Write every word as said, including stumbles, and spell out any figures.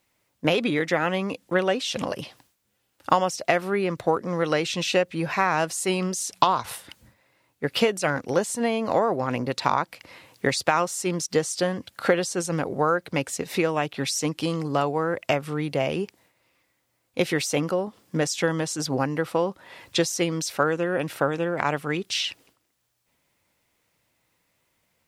Maybe you're drowning relationally. Almost every important relationship you have seems off. Your kids aren't listening or wanting to talk. Your spouse seems distant. Criticism at work makes it feel like you're sinking lower every day. If you're single, Mister and Missus Wonderful just seems further and further out of reach.